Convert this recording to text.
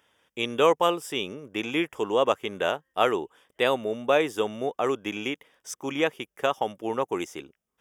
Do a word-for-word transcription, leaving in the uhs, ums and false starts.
ইন্দৰপাল সিং দিল্লীৰ থলুৱা বাসিন্দা আৰু তেওঁ মুম্বাই, জম্মু আৰু দিল্লীত স্কুলীয়া শিক্ষা সম্পূৰ্ণ কৰিছিল।